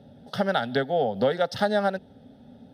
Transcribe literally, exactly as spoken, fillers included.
하면 안 되고 너희가 찬양하는